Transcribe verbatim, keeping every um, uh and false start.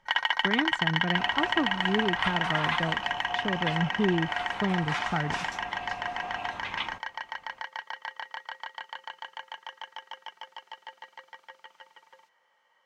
grandson, but I'm also really proud of our adult children who planned this party.